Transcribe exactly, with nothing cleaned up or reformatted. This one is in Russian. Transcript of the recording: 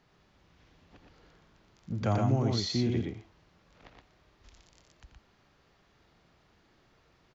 домой сири